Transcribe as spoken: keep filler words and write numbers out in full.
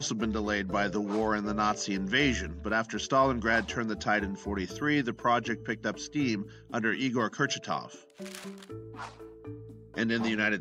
also been delayed by the war and the Nazi invasion, but after Stalingrad turned the tide in forty-three, the project picked up steam under Igor Kurchatov. And in the United